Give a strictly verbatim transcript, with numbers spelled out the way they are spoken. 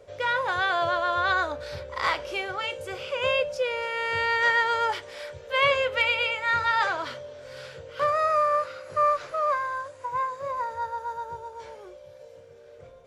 Go, I can't wait to hate you, baby. Oh, oh, oh, oh.